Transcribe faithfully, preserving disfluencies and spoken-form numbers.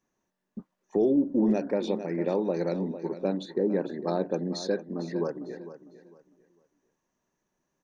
Fou una casa pairal de gran importància i arribà a tenir set masoveries.